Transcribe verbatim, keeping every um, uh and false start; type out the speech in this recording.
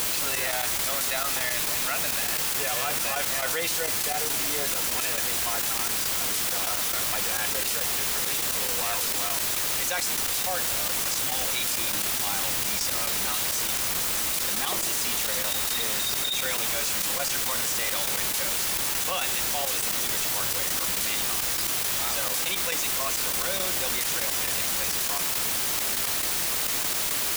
Actually, uh, going down there and, and running that. Yeah, well, I've, I've, yeah. I've raced wrecked that over the years. I've won it, I think, five times. And, uh, my dad raced wrecked it for me for a little while as well. It's actually part of a small eighteen mile piece of Mountain Sea. The Mountain Sea Trail is a trail that goes from the western part of the state all the way to the coast, but it follows the Blue Ridge Parkway for many miles. Wow. So any place it crosses a road, there'll be a trail in it. Any place it crosses